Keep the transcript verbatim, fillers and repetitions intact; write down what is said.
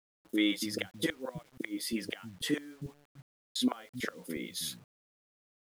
trophies. He's got two Royal trophies. He's got two Smythe trophies.